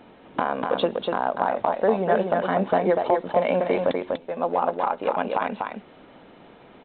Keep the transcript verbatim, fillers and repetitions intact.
um, which is, which is uh, why also you notice sometimes that your pulse is going to increase if you assume a lot of Gauzy at one time.